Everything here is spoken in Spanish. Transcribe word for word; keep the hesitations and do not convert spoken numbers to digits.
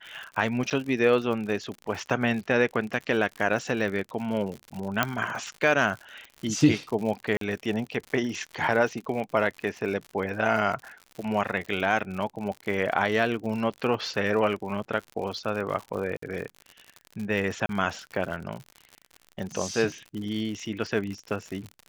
Hay muchos videos donde supuestamente ha de cuenta que la cara se le ve como, como una máscara y que Sí, como que le tienen que pellizcar así como para que se le pueda como arreglar, ¿no? Como que hay algún otro ser o alguna otra cosa debajo de, de, de esa máscara, ¿no? sí. Entonces, sí, sí los he visto así.